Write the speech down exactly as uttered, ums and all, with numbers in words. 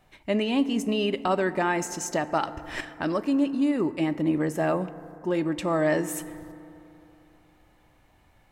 And the Yankees need other guys to step up. I'm looking at you, Anthony Rizzo, Gleyber Torres.